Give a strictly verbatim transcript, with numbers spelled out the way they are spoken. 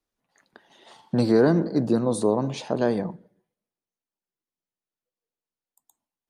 Negren idinuẓuren acḥal aya.